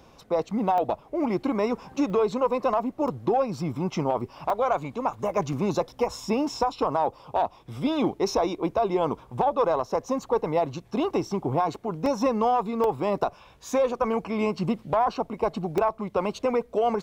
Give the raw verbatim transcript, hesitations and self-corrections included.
Pet Minalba, um litro e meio de dois reais e noventa e nove centavos por dois reais e vinte e nove centavos. Agora, Vinho, tem uma adega de vinhos aqui que é sensacional. Ó, vinho, esse aí, o italiano, Valdorella, setecentos e cinquenta mililitros de trinta e cinco reais por dezenove reais e noventa centavos. Seja também um cliente V I P, baixa o aplicativo gratuitamente, tem um e-commerce